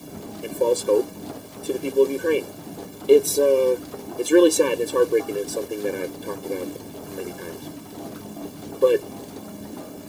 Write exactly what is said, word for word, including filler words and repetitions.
and false hope to the people of Ukraine. It's uh, it's really sad and it's heartbreaking. It's something that I've talked about many times. But